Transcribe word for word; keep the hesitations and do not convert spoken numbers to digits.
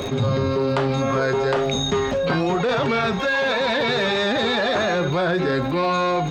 भज मूढ़मते भज गो